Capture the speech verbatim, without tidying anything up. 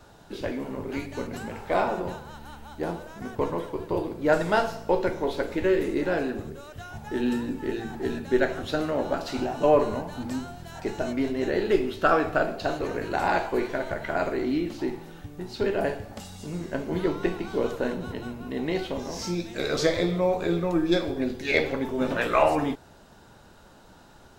Desayuno rico en el mercado, ya me conozco todo. Y además, otra cosa, que era, era el, el, el, el veracruzano vacilador, ¿no? Uh-huh. Que también era, él le gustaba estar echando relajo y jajaja, reírse. Eso era muy auténtico hasta en, en, en eso, ¿no? Sí, o sea, él no, él no vivía con el tiempo, ni con el reloj, ni